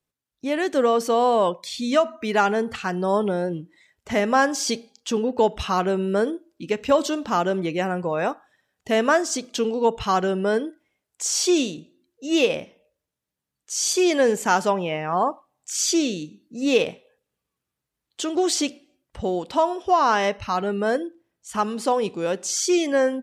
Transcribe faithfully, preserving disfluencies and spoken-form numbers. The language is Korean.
예를 들어서 기업이라는 단어는 대만식 중국어 발음은 이게 표준 발음 얘기하는 거예요. 대만식 중국어 발음은 치, 예. 치는 사성이에요. 치, 예. 중국식 보통화의 발음은 삼성이고요. 치는